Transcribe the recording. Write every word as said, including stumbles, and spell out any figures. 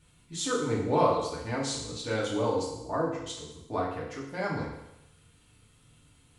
He certainly was the handsomest as well as the largest of the Flycatcher family.